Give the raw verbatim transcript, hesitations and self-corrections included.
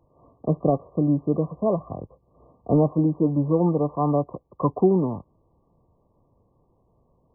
En straks verlies je de gezelligheid. En dan verlies je het bijzondere van dat cocoonen.